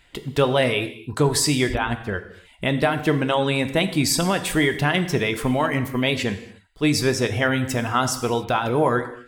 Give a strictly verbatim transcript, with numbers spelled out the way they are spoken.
d- delay, go see your doctor. And Doctor Manolian, thank you so much for your time today. For more information, please visit harrington hospital dot org.